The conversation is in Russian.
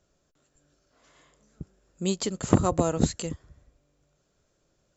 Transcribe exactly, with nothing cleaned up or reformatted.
митинг в хабаровске